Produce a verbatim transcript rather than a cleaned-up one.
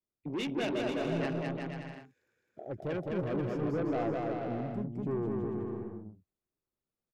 Biết là là kéo theo hỏi sư đó là những cái trường